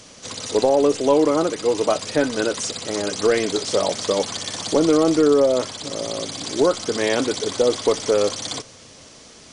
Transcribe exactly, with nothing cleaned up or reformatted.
With all this load on it, it goes about ten minutes and it drains itself. So when they're under uh, uh, work demand, it, it does put uh,